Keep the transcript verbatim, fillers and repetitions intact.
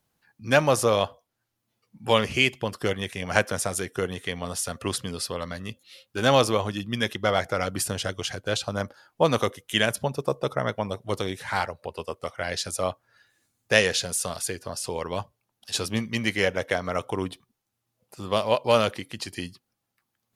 nem az a valami hét pont környékén, vagy hetven százalék környékén van, azt hiszem plusz-minusz valamennyi, de nem az van, hogy így mindenki bevágta rá a biztonságos hetes, hanem vannak, akik kilenc pontot adtak rá, meg vannak, voltak, akik három pontot adtak rá, és ez a teljesen szét van szórva, és az mind, mindig érdekel, mert akkor úgy van, van, aki kicsit így